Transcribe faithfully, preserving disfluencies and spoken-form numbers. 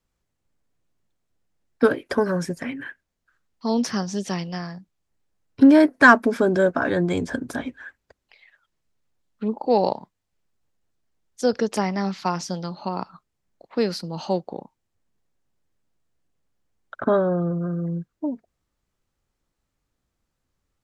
对，通常是灾难，通常是灾难。应该大部分都会把它认定成灾难。如果这个灾难发生的话，会有什么后果？嗯，